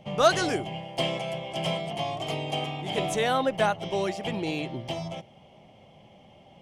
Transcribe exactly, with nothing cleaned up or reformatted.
Boogaloo! You can tell me about the boys you've been meeting.